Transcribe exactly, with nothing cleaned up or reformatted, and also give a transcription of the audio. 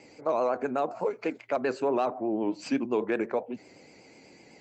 Não, não foi quem que cabeçou lá com o Ciro Nogueira, que